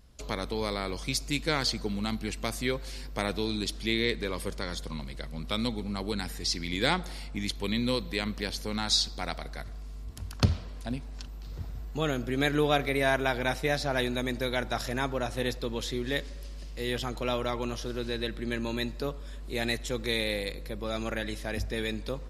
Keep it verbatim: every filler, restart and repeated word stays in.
para toda la logística, así como un amplio espacio para todo el despliegue de la oferta gastronómica, contando con una buena accesibilidad y disponiendo de amplias zonas para aparcar. Dani. Bueno, en primer lugar quería dar las gracias al Ayuntamiento de Cartagena por hacer esto posible. Ellos han colaborado con nosotros desde el primer momento y han hecho que, que podamos realizar este evento.